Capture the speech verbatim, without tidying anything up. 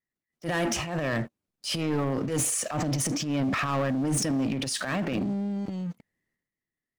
did I tether to this authenticity and power and wisdom that you're describing? Mm.